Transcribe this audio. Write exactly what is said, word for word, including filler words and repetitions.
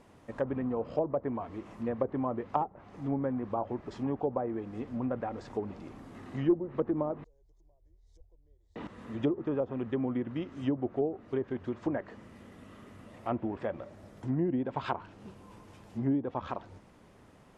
cabinet ñëw xool bâtiment bi ne bâtiment bi ah ni mu mel ni baaxul suñu ko bàyyiwee nii mun na daanu si kaw nit yi ñu yóbbu bâtiment bi ñu jël autorisation de démolir bi yóbbu ko préfecture fu nekk antuwul fenn mur yi dafa xar mur yi dafa xar